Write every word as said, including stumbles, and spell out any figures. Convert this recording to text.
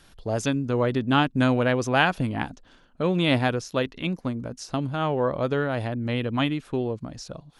Pleasant, though I did not know what I was laughing at, only I had a slight inkling that somehow or other I had made a mighty fool of myself.